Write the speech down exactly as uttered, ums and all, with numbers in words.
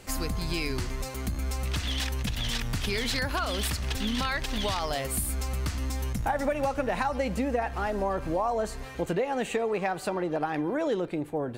with you. Here's your host, Mark Wallace. Hi, everybody. Welcome to How'd They Do That? I'm Mark Wallace. Well, today on the show, we have somebody that I'm really looking forward